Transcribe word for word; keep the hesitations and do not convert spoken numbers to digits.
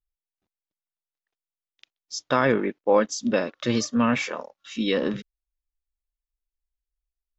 Stire reports back to his marshal via